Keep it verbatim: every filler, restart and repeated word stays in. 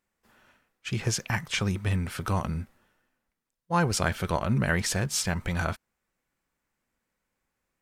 She has actually been forgotten. Why was I forgotten? Mary said, stamping her.